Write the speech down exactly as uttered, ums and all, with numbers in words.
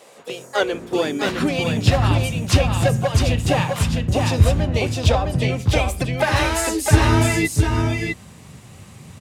Unemployment, creating jobs takes a bunch of tax, which eliminates jobs, dude. Face the facts.